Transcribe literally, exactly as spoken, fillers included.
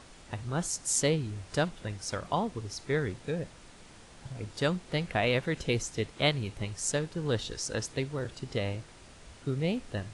I must say your dumplings are always very good, but I don't think I ever tasted anything so delicious as they were today. Who made them?"